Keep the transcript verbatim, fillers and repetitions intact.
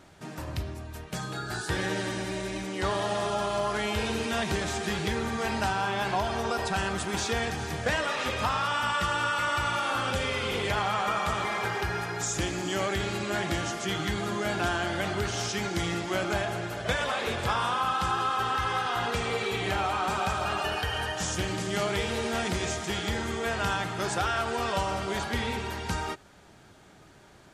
Signorina, here's to you and I and all the times we shared Bella Italia. Signorina, here's to you and I and wishing we were there Bella Italia. Signorina, here's to you and I, 'cause I will always be